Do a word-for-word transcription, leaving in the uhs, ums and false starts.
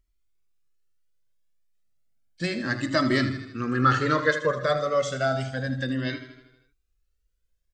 Sí, aquí también. No me imagino que exportándolo será diferente nivel.